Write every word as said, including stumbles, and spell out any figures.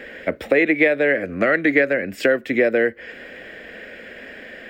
play together and learn together and serve together.